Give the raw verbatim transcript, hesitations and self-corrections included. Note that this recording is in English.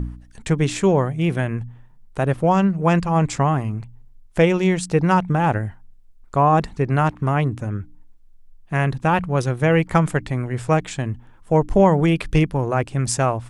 To be sure, even, that if one went on trying, failures did not matter. God did not mind them. And that was a very comforting reflection for poor weak people like himself,